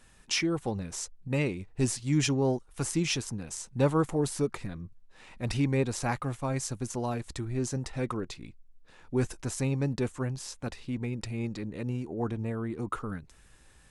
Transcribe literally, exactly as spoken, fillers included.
cheerfulness, nay, his usual facetiousness, never forsook him, and he made a sacrifice of his life to his integrity, with the same indifference that he maintained in any ordinary occurrence.